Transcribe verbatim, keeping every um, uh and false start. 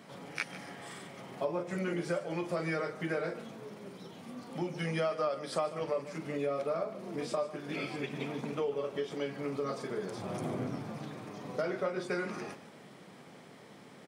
Allah cümlemize onu tanıyarak, bilerek bu dünyada, misafir olan şu dünyada misafirliğimizin bilincinde olarak yaşamayı günümüzde nasip eylesin. Değerli kardeşlerim,